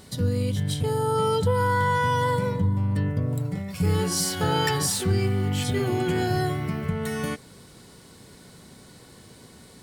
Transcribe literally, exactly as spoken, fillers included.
Sweet children, kiss her, sweet children.